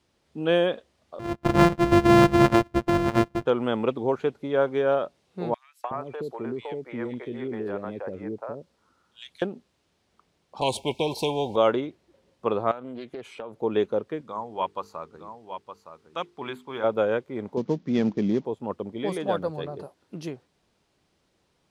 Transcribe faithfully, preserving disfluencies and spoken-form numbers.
ने में मृत घोषित किया गया। वहां से पुलिस को पीएम के लिए ले जाना चाहिए था, लेकिन हॉस्पिटल से वो गाड़ी प्रधान जी के शव को लेकर के गांव वापस आ गई गांव वापस आ गई तब पुलिस को याद आया कि इनको तो पीएम के लिए पोस्टमार्टम के लिए ले जाना चाहिए। जी